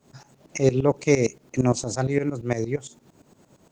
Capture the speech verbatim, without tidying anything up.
es lo que nos ha salido en los medios,